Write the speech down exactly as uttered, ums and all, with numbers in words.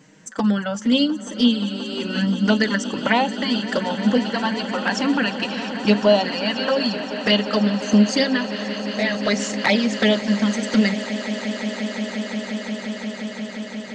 como los links y mm, dónde las compraste y como un poquito más de información para que yo pueda leerlo y ver cómo funciona. Pero pues ahí espero que entonces tú me